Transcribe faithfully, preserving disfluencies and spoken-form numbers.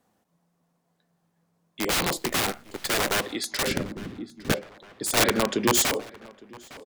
He almost began to tell about East Troy, but decided not to do so.